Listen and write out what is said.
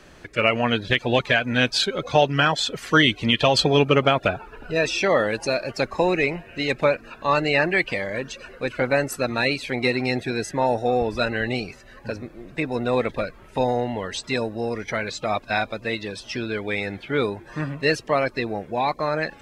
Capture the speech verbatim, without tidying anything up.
that I wanted to take a look at, and it's called Mouse Free. Can you tell us a little bit about that? Yeah, sure. It's a it's a coating that you put on the undercarriage, which prevents the mice from getting into the small holes underneath. Because people know to put foam or steel wool to try to stop that, but they just chew their way in through. Mm-hmm. This product, they won't walk on it.